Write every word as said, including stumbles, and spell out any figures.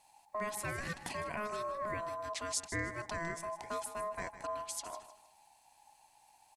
Mercer came early in the morning and dressed all the doors and placed them back in their cell.